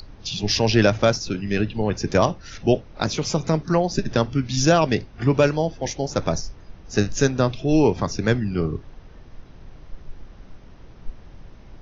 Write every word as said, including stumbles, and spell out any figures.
ils ont changé la face numériquement, et cetera. Bon, ah, sur certains plans, c'était un peu bizarre, mais globalement, franchement, ça passe. Cette scène d'intro, enfin, c'est même une